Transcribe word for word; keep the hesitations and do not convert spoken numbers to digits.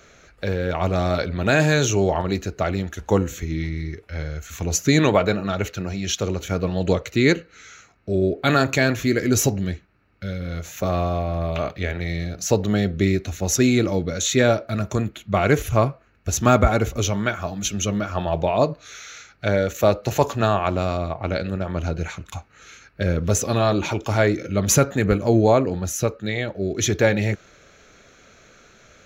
على المناهج وعملية التعليم ككل في في فلسطين. وبعدين أنا عرفت إنه هي اشتغلت في هذا الموضوع كتير، وأنا كان في لي صدمة، ف يعني صدمة بتفاصيل أو بأشياء أنا كنت بعرفها بس ما بعرف أجمعها أو مش مجمعها مع بعض. فاتفقنا على على إنه نعمل هذه الحلقة. بس أنا الحلقة هاي لمستني بالأول ومستني، وإشي تاني هيك